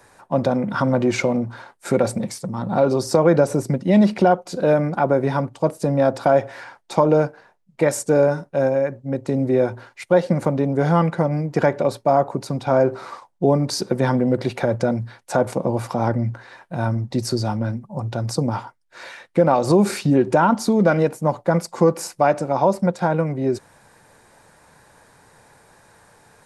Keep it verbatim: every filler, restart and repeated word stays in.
Und dann haben wir die schon für das nächste Mal. Also sorry, dass es mit ihr nicht klappt, ähm, aber wir haben trotzdem ja drei tolle Gäste, äh, mit denen wir sprechen, von denen wir hören können, direkt aus Baku zum Teil. Und wir haben die Möglichkeit, dann Zeit für eure Fragen, ähm, die zu sammeln und dann zu machen. Genau, so viel dazu. Dann jetzt noch ganz kurz weitere Hausmitteilungen, wie es